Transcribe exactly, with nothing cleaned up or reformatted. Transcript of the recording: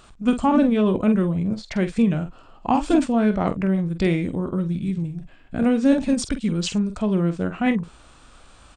The common yellow underwings, Triphaena, often fly about during the day or early evening, and are then conspicuous from the color of their hindwings.